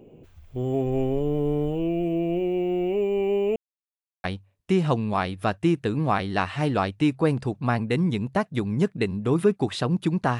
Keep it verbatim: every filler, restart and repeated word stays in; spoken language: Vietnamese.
Tia hồng ngoại và tia tử ngoại là hai loại tia quen thuộc mang đến những tác dụng nhất định đối với cuộc sống chúng ta.